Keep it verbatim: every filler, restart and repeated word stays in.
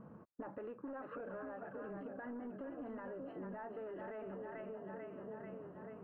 La película fue rodada principalmente en la vecindad de El Reno.